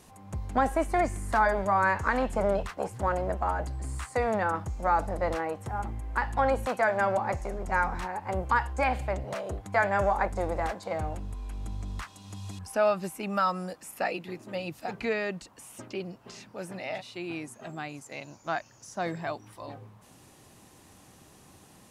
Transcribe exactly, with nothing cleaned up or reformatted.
My sister is so right. I need to nip this one in the bud sooner rather than later. I honestly don't know what I'd do without her, and I definitely don't know what I'd do without Jill. So obviously Mum stayed with me for a good stint, wasn't it? She is amazing, like so helpful.